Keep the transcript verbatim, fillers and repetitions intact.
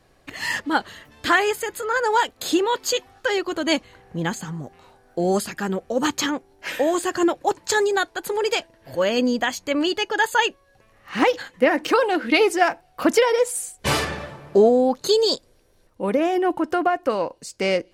まあ大切なのは気持ちということで、皆さんも大阪のおばちゃん、大阪のおっちゃんになったつもりで声に出してみてください。はい、では今日のフレーズはこちらです。おおきに。お礼の言葉として